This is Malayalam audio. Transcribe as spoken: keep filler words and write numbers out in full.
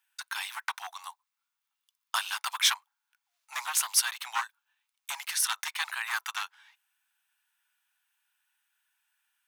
കൈവിട്ടു പോകുന്നു. അല്ലാത്ത പക്ഷം നിങ്ങൾ സംസാരിക്കുമ്പോൾ എനിക്ക് ശ്രദ്ധിക്കാൻ കഴിയാത്തത്